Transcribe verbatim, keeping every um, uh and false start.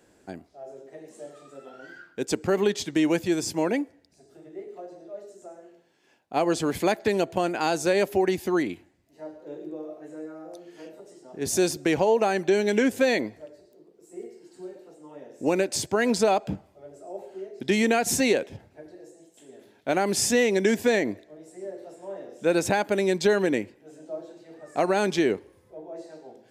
It's a privilege to be with you this morning. I was reflecting upon Isaiah forty-three. It says, "Behold, I am doing a new thing. When it springs up, do you not see it? And I'm seeing a new thing that is happening in Germany, around you."